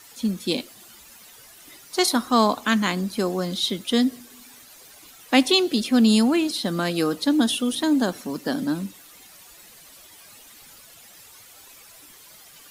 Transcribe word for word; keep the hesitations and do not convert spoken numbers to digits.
境界。这时候阿难就问世尊：白金比丘尼为什么有这么殊胜的福德呢？